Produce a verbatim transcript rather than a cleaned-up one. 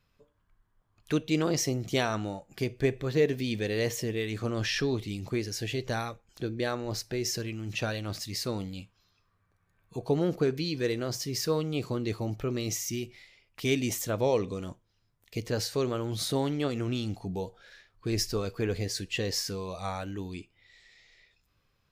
tutti noi sentiamo che per poter vivere ed essere riconosciuti in questa società dobbiamo spesso rinunciare ai nostri sogni, o comunque vivere i nostri sogni con dei compromessi che li stravolgono, che trasformano un sogno in un incubo. Questo è quello che è successo a lui.